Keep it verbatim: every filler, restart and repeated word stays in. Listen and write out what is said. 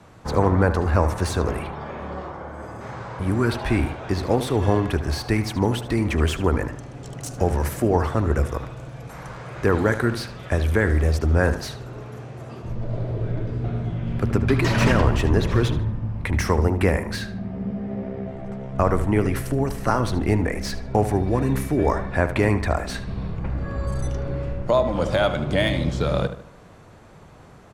its own mental health facility. U S P is also home to the state's most dangerous women, over four hundred of them. Their records as varied as the men's. But the biggest challenge in this prison, controlling gangs. Out of nearly four thousand inmates, over one in four have gang ties. Problem with having gangs, uh,